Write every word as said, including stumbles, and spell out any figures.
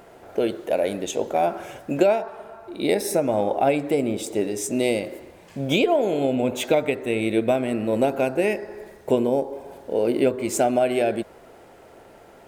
と言ったらいいんでしょうかが、イエス様を相手にしてですね、議論を持ちかけている場面の中で、この良きサマリア人